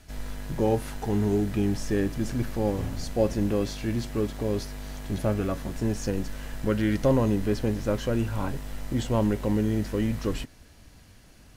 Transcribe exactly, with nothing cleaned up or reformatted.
golf, cornhole, game set, basically for sports industry. This product costs twenty-five dollars and fourteen cents, but the return on investment is actually high, which is why I'm recommending it for you dropship.